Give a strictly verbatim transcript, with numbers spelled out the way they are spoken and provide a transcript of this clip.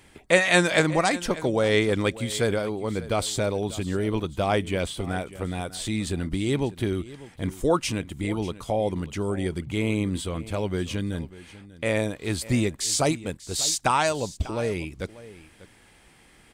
And, and and what I took away, and like you said, uh, when the dust settles and you're able to digest from that from that season and be able to, and fortunate to be able to call the majority of the games on television, and and is the excitement, the style of play, the